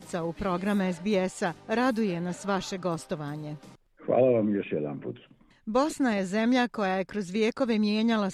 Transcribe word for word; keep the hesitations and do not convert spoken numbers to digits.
U program S B S-a raduje nas vaše gostovanje. Hvala vam još jedan put. Bosna je zemlja koja je kroz vijekove mijenjala